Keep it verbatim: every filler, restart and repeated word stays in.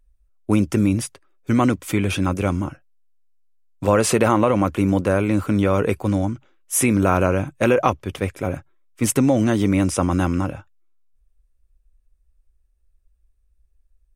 Och inte minst hur man uppfyller sina drömmar. Vare sig det handlar om att bli modell, ingenjör, ekonom, simlärare eller apputvecklare finns det många gemensamma nämnare.